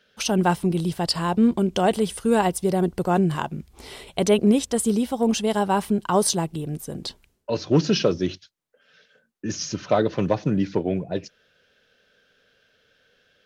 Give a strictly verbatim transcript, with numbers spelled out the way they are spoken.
schon Waffen geliefert haben und deutlich früher, als wir damit begonnen haben. Er denkt nicht, dass die Lieferung schwerer Waffen ausschlaggebend sind. Aus russischer Sicht ist diese Frage von Waffenlieferung als